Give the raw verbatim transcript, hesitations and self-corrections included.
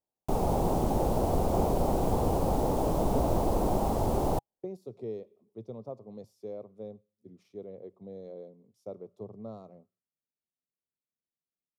Penso che avete notato come serve riuscire, come serve tornare